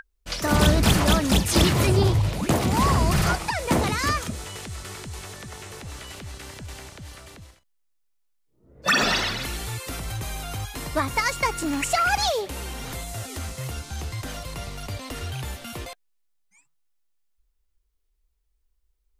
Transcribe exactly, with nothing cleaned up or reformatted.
私たちの勝利。